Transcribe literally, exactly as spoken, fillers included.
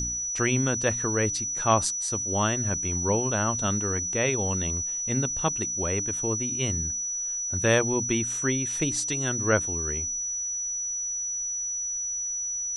Dreamer-decorated casks of wine had been rolled out under a gay awning in the public way before the inn, and there will be free feasting and revelry.